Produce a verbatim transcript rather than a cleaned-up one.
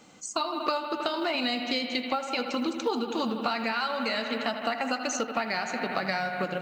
Só o banco também, né? Que tipo assim, eu tudo, tudo, tudo. Pagar aluguel, a gente até casar a pessoa pagar, se eu pagar pra outra